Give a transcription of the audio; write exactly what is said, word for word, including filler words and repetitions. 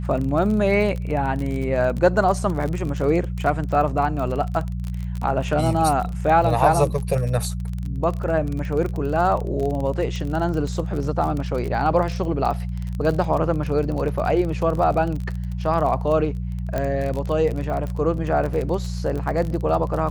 فالمهم ايه يعني بجد انا اصلا ما بحبش المشاوير، مش عارف انت تعرف ده عني ولا لا، علشان ايه بس انا فعلا انا فعلا حافظك اكتر من نفسك. بكره المشاوير كلها وما بطيقش ان انا انزل الصبح بالذات اعمل مشاوير. يعني انا بروح الشغل بالعافيه بجد، حوارات المشاوير دي مقرفه. اي مشوار بقى، بنك، شهر عقاري، آه بطايق، مش عارف كروت، مش عارف ايه، بص الحاجات دي كلها بكرهها